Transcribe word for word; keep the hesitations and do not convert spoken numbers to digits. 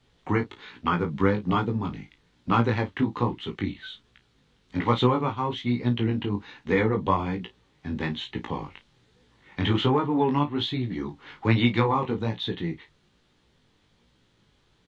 grip, neither bread, neither money, neither have two coats apiece. And whatsoever house ye enter into, there abide, and thence depart. And whosoever will not receive you, when ye go out of that city,